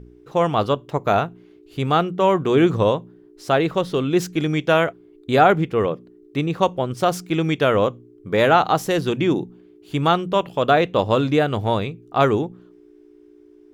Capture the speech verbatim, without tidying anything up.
দেশৰ মাজত থকা সীমান্তৰ দৈৰ্ঘ্য চাৰিশ চল্লিছ কিলোমিটাৰ, ইয়াৰ ভিতৰত তিনিশ পঞ্চাছ কিলোমিটাৰত বেৰা আছে যদিও সীমান্তত সদায় টহল দিয়া নহয় আৰু